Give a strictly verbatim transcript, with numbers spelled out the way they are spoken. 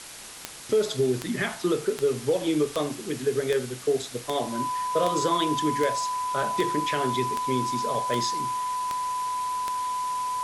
First of all, is that you have to look at the volume of funds that we're delivering over the course of the Parliament that are designed to address uh, different challenges that communities are facing.